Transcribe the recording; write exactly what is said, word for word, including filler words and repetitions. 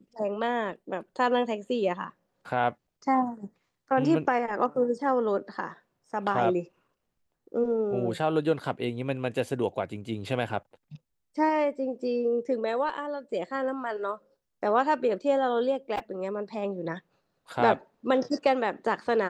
แพงมากแบบถ้านั่งแท็กซี่อะค่ะครับใช่ตอนที่มันไปอะก็คือเช่ารถค่ะสบายเลยครับอืมโอ้เช่ารถยนต์ขับเองนี้มันมันจะสะดวกกว่าจริงๆใช่ไหมครับใช่จริงๆถึงแม้ว่าอ่ะเราเสียค่าน้ำมันเนาะแต่ว่าถ้าเปรียบเทียบเราเรียกแกร็บอย่างเงี้ยมันแพงอยู่นะแบบครับมันคิดกันแบบจากสนา